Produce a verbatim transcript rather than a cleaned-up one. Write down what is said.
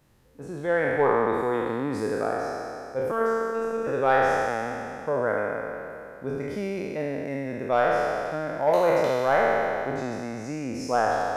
This is very important before you can use the device. But first, let's put the device programming. With the key in, in the device, turn all the way to the right, which is the Z slash